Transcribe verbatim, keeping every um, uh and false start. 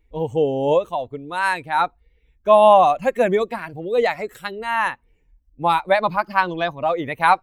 โอ้โหขอบคุณมากครับก็ถ้าเกิดมีโอกาสผมก็อยากให้ครั้งหน้ามาแวะมาพักทางโรงแรมของเราอีกนะครับ